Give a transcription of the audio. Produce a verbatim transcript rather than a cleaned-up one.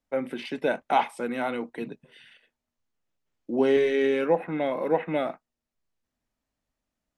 فاهم، في الشتاء احسن يعني وكده. ورحنا رحنا